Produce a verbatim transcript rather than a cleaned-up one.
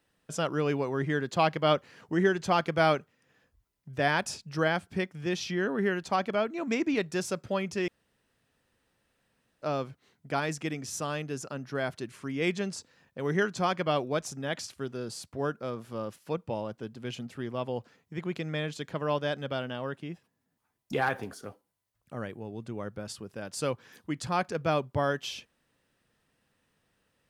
That's not really what we're here to talk about. We're here to talk about that draft pick this year. We're here to talk about, you know, maybe a disappointing of guys getting signed as undrafted free agents. And we're here to talk about what's next for the sport of uh, football at the Division three level. You think we can manage to cover all that in about an hour, Keith? Yeah, I think so. All right, well, we'll do our best with that. So we talked about Bartch